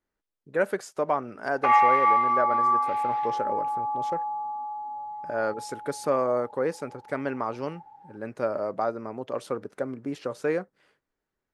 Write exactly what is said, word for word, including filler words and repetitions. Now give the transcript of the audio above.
جرافيكس طبعا اقدم شويه لان اللعبه نزلت في ألفين وحداشر او ألفين واتناشر. آه بس القصه كويسه، انت بتكمل مع جون اللي انت بعد ما موت ارثر بتكمل بيه الشخصيه.